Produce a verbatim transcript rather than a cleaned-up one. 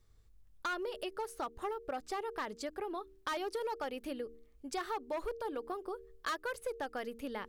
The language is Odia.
ଆମେ ଏକ ସଫଳ ପ୍ରଚାର କାର୍ଯ୍ୟକ୍ରମ ଆୟୋଜନ କରିଥିଲୁ ଯାହା ବହୁତ ଲୋକଙ୍କୁ ଆକର୍ଷିତ କରିଥିଲା।